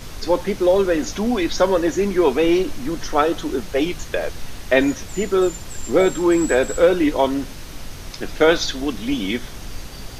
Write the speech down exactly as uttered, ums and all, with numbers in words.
It's what people always do. If someone is in your way, you try to evade that. And people were doing that early on. The first who would leave